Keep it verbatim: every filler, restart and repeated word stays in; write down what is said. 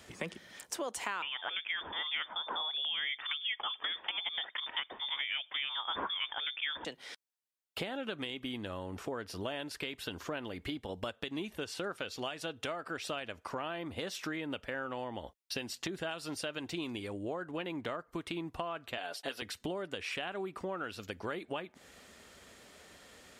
Thank you. It's Will Tao. Canada may be known for its landscapes and friendly people, but beneath the surface lies a darker side of crime, history, and the paranormal. Since two thousand seventeen, the award-winning Dark Poutine podcast has explored the shadowy corners of the Great White